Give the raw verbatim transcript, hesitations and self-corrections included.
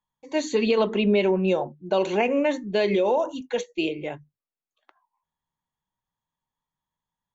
Aquesta seria la primera unió dels regnes de Lleó i Castella.